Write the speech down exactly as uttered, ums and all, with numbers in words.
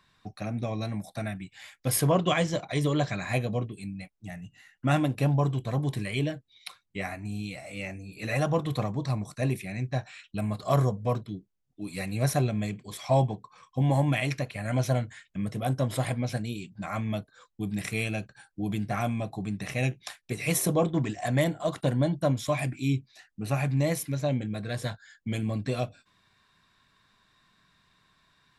والكلام ده والله انا مقتنع بيه. بس برضو عايز عايز اقول لك على حاجه برضو، ان يعني مهما كان برضو ترابط العيله، يعني يعني العيله برضو ترابطها مختلف. يعني انت لما تقرب برضو، يعني مثلا لما يبقوا اصحابك هم هم عيلتك، يعني أنا مثلا لما تبقى انت مصاحب مثلا ايه ابن عمك وابن خالك وبنت عمك وبنت خالك، بتحس برضو بالامان اكتر ما انت مصاحب ايه، مصاحب ناس مثلا من المدرسه، من المنطقه.